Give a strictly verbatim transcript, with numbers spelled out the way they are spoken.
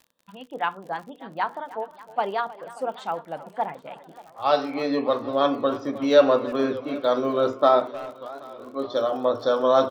है कि राहुल गांधी की यात्रा को पर्याप्त सुरक्षा उपलब्ध कराई जाएगी। आज की जो वर्तमान परिस्थिति है मध्य प्रदेश की कानून व्यवस्था चरमरा